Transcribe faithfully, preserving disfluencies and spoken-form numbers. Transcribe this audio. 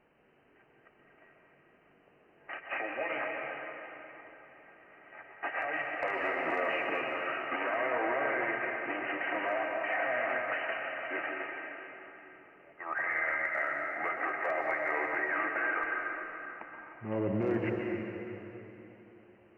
Not a next.